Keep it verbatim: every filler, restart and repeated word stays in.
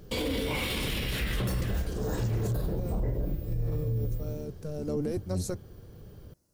فانت لو لقيت نفسك